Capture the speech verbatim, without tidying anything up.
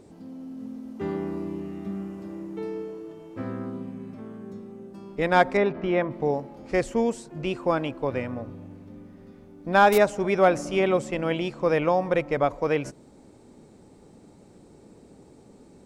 En aquel tiempo Jesús dijo a Nicodemo: Nadie ha subido al cielo sino el Hijo del Hombre que bajó del cielo.